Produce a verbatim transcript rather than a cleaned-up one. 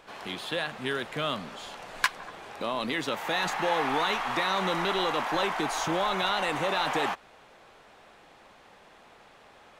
He's set. Here it comes. Oh, and here's a fastball right down the middle of the plate that swung on and hit out to